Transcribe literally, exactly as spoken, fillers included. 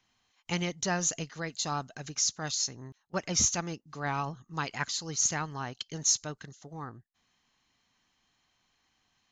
and it does a great job of expressing what a stomach growl might actually sound like in spoken form.